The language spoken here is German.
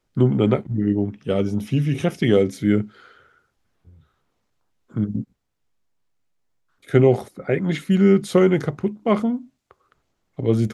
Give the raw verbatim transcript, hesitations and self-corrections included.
Nur mit einer Nackenbewegung. Ja, die sind viel, viel kräftiger als wir. Mhm. Die können auch eigentlich viele Zäune kaputt machen, aber sie